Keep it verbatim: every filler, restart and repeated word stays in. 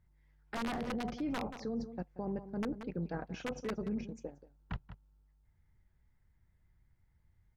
Eine alternative Auktionsplattform mit vernünftigem Datenschutz wäre wünschenswert.